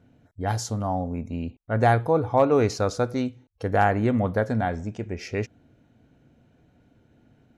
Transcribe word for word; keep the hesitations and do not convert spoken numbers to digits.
یأس و ناامیدی و در کل حال و احساساتی که در یه مدت نزدیک به شش